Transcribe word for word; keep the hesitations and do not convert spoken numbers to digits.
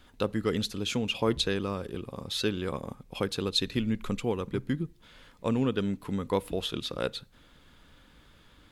der bygger installationshøjtalere eller sælger højtalere til et helt nyt kontor, der bliver bygget. Og nogle af dem kunne man godt forestille sig, at